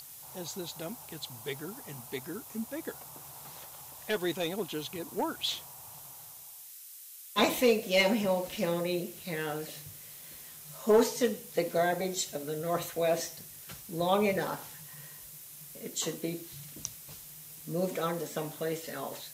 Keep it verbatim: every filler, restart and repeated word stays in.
as this dump gets bigger and bigger and bigger. Everything will just get worse. I think Yamhill County has hosted the garbage of the Northwest long enough. It should be moved on to someplace else.